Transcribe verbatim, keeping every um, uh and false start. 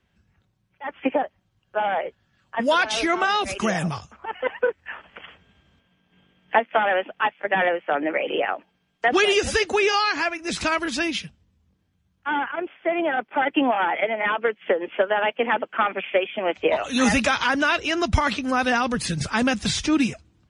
That's because... All right. I Watch your mouth, Grandma. I thought I was... I forgot I was on the radio. That's Where do you think we are having this conversation? Uh, I'm sitting in a parking lot at an Albertsons so that I can have a conversation with you. Oh, you I'm, think I, I'm not in the parking lot at Albertsons? I'm at the studio.